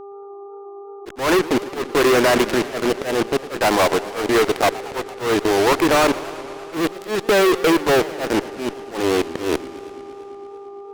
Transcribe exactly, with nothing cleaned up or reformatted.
Good morning from Sports Radio ninety-three point seven The Fan in Pittsburgh. I'm Robert Sergio. The top sports stories we're working on. It is Tuesday, April seventeenth, twenty eighteen.